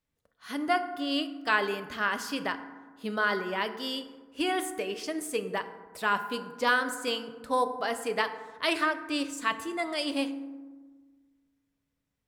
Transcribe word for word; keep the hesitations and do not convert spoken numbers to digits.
ꯍꯟꯗꯛꯀꯤ ꯀꯥꯂꯦꯟ ꯊꯥ ꯑꯁꯤꯗ ꯍꯤꯃꯥꯂꯌꯥꯒꯤ ꯍꯤꯜ ꯁ꯭ꯇꯦꯁꯟꯁꯤꯡꯗ ꯇ꯭ꯔꯥꯐꯤꯛ ꯖꯥꯝꯁꯤꯡ ꯊꯣꯛꯄ ꯑꯁꯤꯗ ꯑꯩꯍꯥꯛꯇꯤ ꯁꯥꯊꯤꯅ ꯉꯛꯏꯍꯦ!